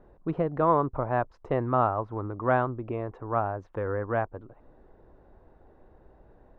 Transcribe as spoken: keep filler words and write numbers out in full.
We had gone perhaps ten miles when the ground began to rise very rapidly.